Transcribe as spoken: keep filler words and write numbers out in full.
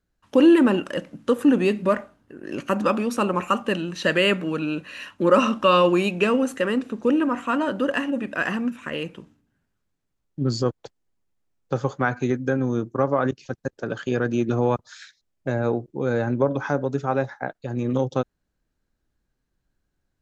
كل ما الطفل بيكبر لحد بقى بيوصل لمرحلة الشباب والمراهقة ويتجوز كمان، في كل مرحلة دور أهله بيبقى أهم في حياته. بالظبط. اتفق معاكي جدا، وبرافو عليكي في الحته الاخيره دي اللي هو آه و- يعني برضو حابب اضيف عليها ح- يعني نقطه